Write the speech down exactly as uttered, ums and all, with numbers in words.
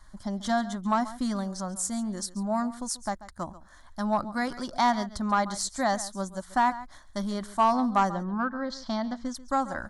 can judge of my feelings on seeing this mournful spectacle, and what greatly added to my distress was the fact that he had fallen by the murderous hand of his brother,